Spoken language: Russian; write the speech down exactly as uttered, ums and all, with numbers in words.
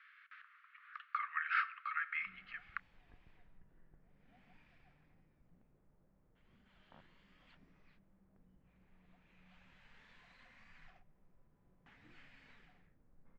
Король и Шут, корабейники.